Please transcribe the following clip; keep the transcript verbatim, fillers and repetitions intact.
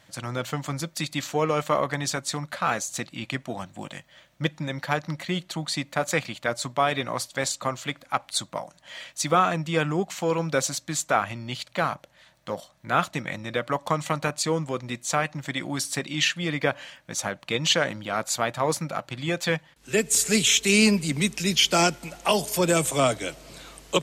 neunzehnhundertfünfundsiebzig die Vorläuferorganisation K S Z E geboren wurde. Mitten im Kalten Krieg trug sie tatsächlich dazu bei, den Ost-West-Konflikt abzubauen. Sie war ein Dialogforum, das es bis dahin nicht gab. Doch nach dem Ende der Blockkonfrontation wurden die Zeiten für die O S Z E schwieriger, weshalb Genscher im Jahr zweitausend appellierte: Letztlich stehen die Mitgliedstaaten auch vor der Frage, ob